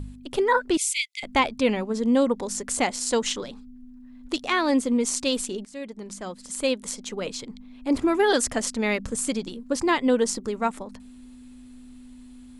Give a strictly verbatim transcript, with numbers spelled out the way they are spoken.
It cannot be said that that dinner was a notable success socially. The Allens and Miss Stacy exerted themselves to save the situation, and Marilla's customary placidity was not noticeably ruffled.